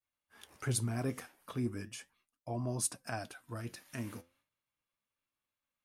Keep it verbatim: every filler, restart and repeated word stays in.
Prismatic cleavage almost at right angles.